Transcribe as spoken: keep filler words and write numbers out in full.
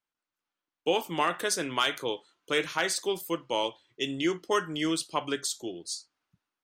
Both Marcus and Michael played high school football in Newport News Public Schools.